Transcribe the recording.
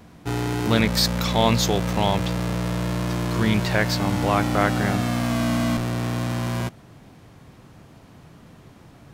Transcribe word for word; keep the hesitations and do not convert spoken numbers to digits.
Linux console prompt. Green text on black background.